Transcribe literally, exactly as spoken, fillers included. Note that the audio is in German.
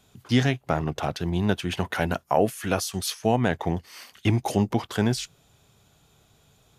direkt beim Notartermin natürlich noch keine Auflassungsvormerkung im Grundbuch drin ist,